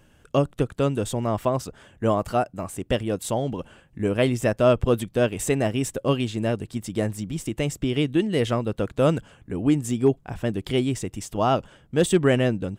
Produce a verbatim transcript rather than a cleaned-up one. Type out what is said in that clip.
autochtone de son enfance le hantera dans ses périodes sombres. Le réalisateur, producteur et scénariste originaire de Kitigan-Zibi s'est inspiré d'une légende autochtone, le Wendigo, afin de créer cette histoire. Monsieur Brennan donne